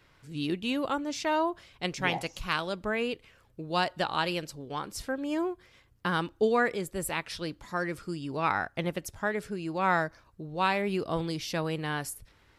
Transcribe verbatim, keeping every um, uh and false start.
viewed you on the show and trying yes. to calibrate what the audience wants from you? Um, or is this actually part of who you are? And if it's part of who you are, why are you only showing us